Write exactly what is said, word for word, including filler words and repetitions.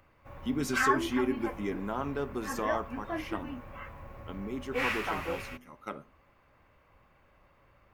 He was associated with the Ananda Bazar Prakashana, a major publishing house in Calcutta.